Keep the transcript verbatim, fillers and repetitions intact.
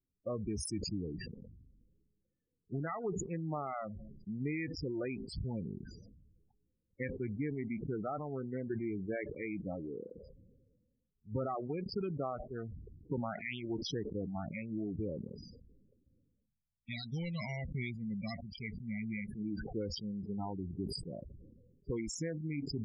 of this situation. When I was in my mid to late twenties, and forgive me because I don't remember the exact age I was, but I went to the doctor for my annual checkup, my annual wellness. And I go in the office and the doctor checks me out, he asks me these questions and all this good stuff. So he sends me to